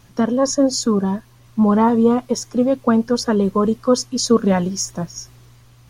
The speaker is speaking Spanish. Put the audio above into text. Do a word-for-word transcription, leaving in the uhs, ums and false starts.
Tras la censura, Moravia escribe cuentos alegóricos y surrealistas.